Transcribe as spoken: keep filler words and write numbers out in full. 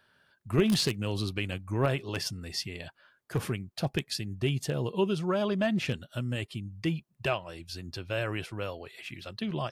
Green Signals has been a great listen this year, covering topics in detail that others rarely mention and making deep dives into various railway issues. I do like